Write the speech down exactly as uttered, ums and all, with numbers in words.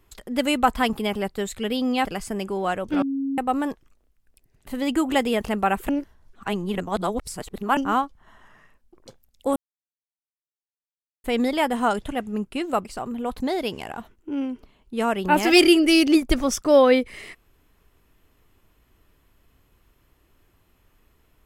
Det var ju bara tanken egentligen att du skulle ringa ledsen igår och bla. Mm. Jag bara, men för vi googlade egentligen bara för mm. ja. Och för Emilia hade högtalare, men gud vad liksom, låt mig ringa då. Mm. Jag ringer. Alltså vi ringde ju lite på skoj.